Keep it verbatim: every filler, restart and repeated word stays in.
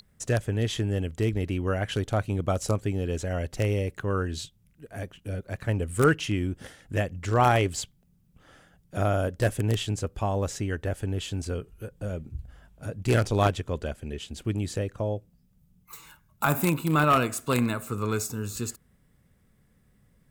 definition then of dignity, we're actually talking about something that is aretaic, or is a, a kind of virtue that drives uh, definitions of policy or definitions of uh, uh, deontological definitions. Wouldn't you say, Cole? I think you might ought to explain that for the listeners. Just